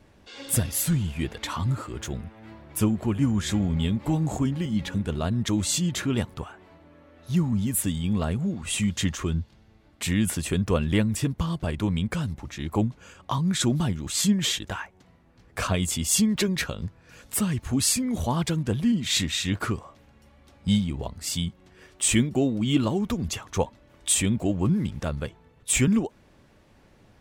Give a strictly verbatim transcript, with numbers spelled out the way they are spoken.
在岁月的长河中，走过六十五年光辉历程的兰州西车辆段，又一次迎来戊戌之春。直此全段两千八百多名干部职工昂首迈入新时代，开启新征程，再谱新华章的历史时刻。忆往昔，全国五一劳动奖状、全国文明单位、全路